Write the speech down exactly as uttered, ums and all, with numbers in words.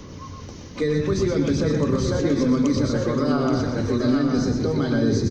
que después iba a empezar por Rosario, como aquí se recordaba, finalmente se toma la decisión.